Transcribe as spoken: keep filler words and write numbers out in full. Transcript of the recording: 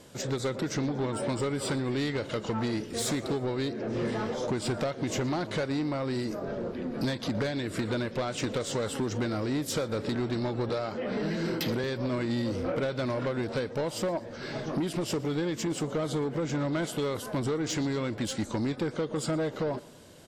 Znači da zaključim ugovor o sponzorisanju liga kako bi svi klubovi koji se takmiče makar imali neki benefit da ne plaćaju ta svoja službena lica, da ti ljudi mogu da vredno i predano obavljaju taj posao. Mi smo se opredelili čim su ukazali upražnjeno mesto da sponzorišemo i Olimpijski komitet, kako sam rekao.